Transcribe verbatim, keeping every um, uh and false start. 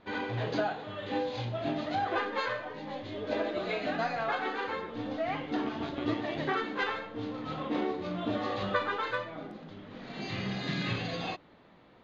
Está. ¿Está grabando?